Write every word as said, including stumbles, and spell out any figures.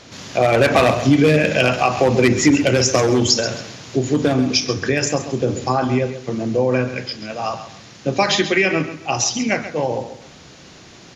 reparative apo drejtësinë restauruese, ku futen shpërblesat, futen faljet, përmendoret e kështu me radhë. Në fakt Shqipëria në asnjë nga këto